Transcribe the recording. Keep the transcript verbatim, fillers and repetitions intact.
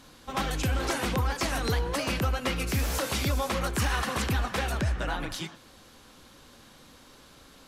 But I'm a keep